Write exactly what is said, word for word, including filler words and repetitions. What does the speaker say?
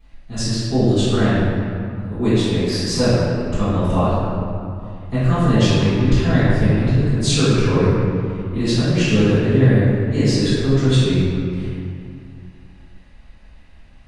as his oldest friend, which makes seven, Twemlow thought, and confidentially retiring with him into the conservatory. It is understood that Bavarian is his co-trustee.